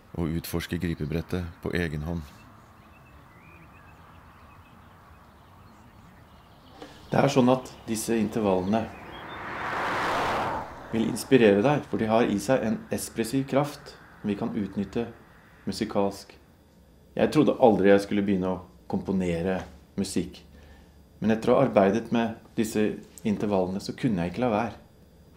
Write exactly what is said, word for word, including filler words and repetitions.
og utforske gripebrettet på egen hånd. Det er sånn at disse intervallene vil inspirere deg, for de har i seg en ekspressiv kraft vi kan utnytte musikalsk. Jeg trodde aldri jeg skulle begynne å komponere musikk, men etter å ha arbeidet med disse intervallene så kunne jeg ikke la være.